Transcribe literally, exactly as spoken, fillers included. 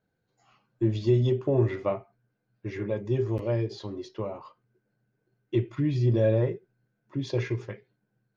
Vieille éponge, va ! Je la dévorais, son histoire ; et plus il allait, plus ça chauffait.